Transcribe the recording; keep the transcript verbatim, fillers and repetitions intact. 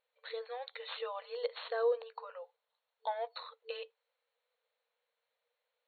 présente que sur l'île São Nicolau, entre et